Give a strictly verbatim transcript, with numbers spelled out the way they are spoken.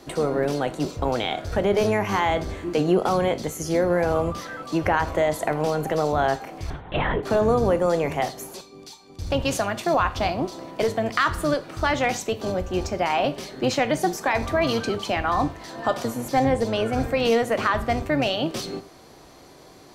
to a room like you own it. Put it in your head that you own it, this is your room, you got this, everyone's gonna look, and put a little wiggle in your hips. Thank you so much for watching. It has been an absolute pleasure speaking with you today. Be sure to subscribe to our YouTube channel. Hope this has been as amazing for you as it has been for me.